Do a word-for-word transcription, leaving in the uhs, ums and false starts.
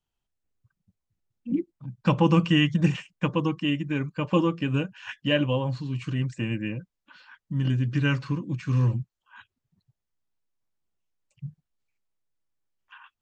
Kapadokya'ya giderim. Kapadokya'ya giderim. Kapadokya'da gel balansız uçurayım seni diye. Milleti birer tur uçururum.